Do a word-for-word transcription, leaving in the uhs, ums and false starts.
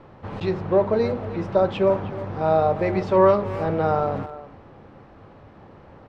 which is broccoli, pistachio, uh, baby sorrel, and uh,